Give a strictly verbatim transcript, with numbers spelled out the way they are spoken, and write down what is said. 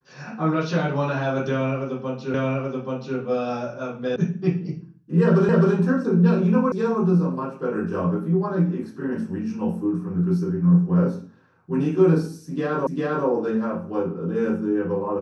I'm not sure I'd want to have a donut with a bunch of donut with a bunch of uh, uh men. Yeah, but yeah, but in terms of no, you know what? Seattle does a much better job. If you want to experience regional food from the Pacific Northwest, when you go to Seattle, Seattle they have what they have. They have a lot of